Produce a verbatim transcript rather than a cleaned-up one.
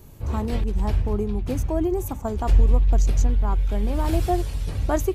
स्थानीय विधायक पौड़ी मुकेश कोहली ने सफलतापूर्वक प्रशिक्षण प्राप्त करने वाले पर